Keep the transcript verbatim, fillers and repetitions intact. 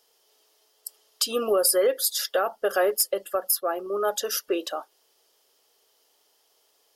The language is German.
Timur selbst starb bereits etwa zwei Monate später.